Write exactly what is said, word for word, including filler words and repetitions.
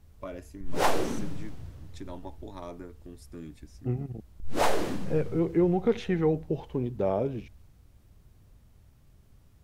parece mais de te dar uma porrada constante, assim. Uhum. É, eu, eu nunca tive a oportunidade